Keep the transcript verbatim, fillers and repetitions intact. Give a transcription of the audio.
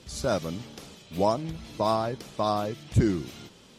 seven one five five two.